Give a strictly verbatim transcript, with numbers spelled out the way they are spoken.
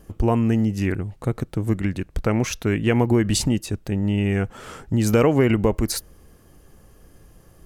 План на неделю. Как это выглядит? Потому что я могу объяснить, это не, не здоровое любопытство.